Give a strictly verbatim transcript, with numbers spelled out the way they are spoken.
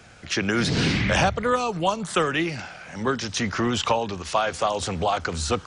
Action news. It happened around one thirty. Emergency crews called to the five thousand block of Zuck